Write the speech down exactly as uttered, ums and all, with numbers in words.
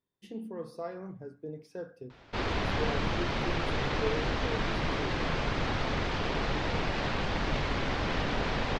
The application for asylum has been accepted.